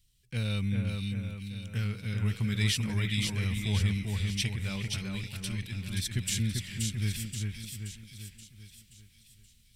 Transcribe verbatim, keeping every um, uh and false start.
Um, um, uh, uh, recommendation already uh, for him. For him. Check it out. I'll link to it in the description.